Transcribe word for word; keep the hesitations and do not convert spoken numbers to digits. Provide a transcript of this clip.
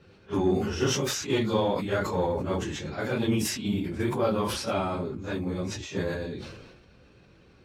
Rzeszowskiego jako nauczyciel akademicki, wykładowca zajmujący się